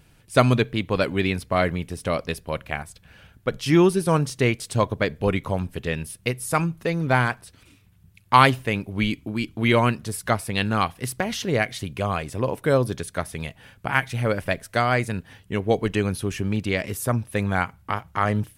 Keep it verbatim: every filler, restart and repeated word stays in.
some of the people that really inspired me to start this podcast. But Jules is on stage to talk about body confidence. It's something that I think we, we, we aren't discussing enough, especially actually guys. A lot of girls are discussing it, but actually how it affects guys and, you know, what we're doing on social media is something that I, I'm